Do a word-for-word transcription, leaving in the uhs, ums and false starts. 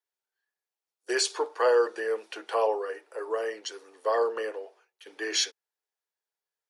This prepared them to tolerate a range of environmental conditions.